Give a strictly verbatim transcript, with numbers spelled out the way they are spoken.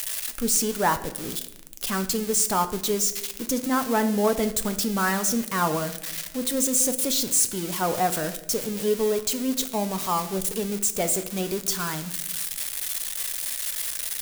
Proceed rapidly. Counting the stoppages, it did not run more than twenty miles an hour, which was a sufficient speed, however, to enable it to reach Omaha within its designated time.